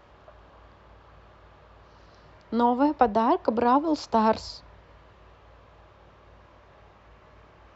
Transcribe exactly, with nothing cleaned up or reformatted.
новая подарка бравл старс